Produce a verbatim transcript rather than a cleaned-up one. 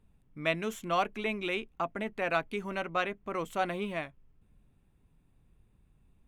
ਮੈਨੂੰ ਸਨੌਰਕਲਿੰਗ ਲਈ ਆਪਣੇ ਤੈਰਾਕੀ ਹੁਨਰ ਬਾਰੇ ਭਰੋਸਾ ਨਹੀਂ ਹੈ।